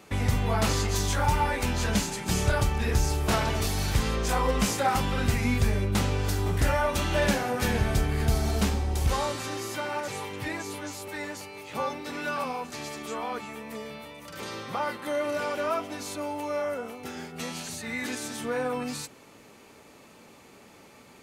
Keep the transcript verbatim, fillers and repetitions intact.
While she's trying just to stop this fight, don't stop believing, girl, America. Bombs inside, fist with fist, hung in love just to draw you near. My girl, out of this whole world, can't you see this is where we start?